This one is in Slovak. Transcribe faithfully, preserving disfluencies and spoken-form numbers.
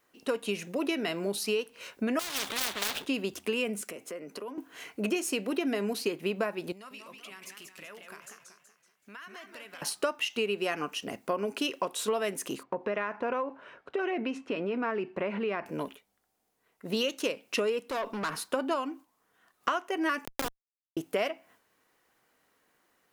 Totiž budeme musieť mnohokrát navštíviť klientské centrum, kde si budeme musieť vybaviť nový občiansky preukaz. Máme pre vás top štyri vianočné ponuky od slovenských operátorov, ktoré by ste nemali prehliadnúť. Viete, čo je to Mastodon? Alternatívny Twitter